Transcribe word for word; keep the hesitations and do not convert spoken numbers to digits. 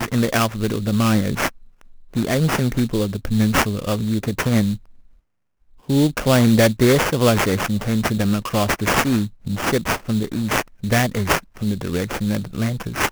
in the alphabet of the Mayas, the ancient people of the peninsula of Yucatan, who claimed that their civilization came to them across the sea in ships from the east, that is, from the direction of Atlantis.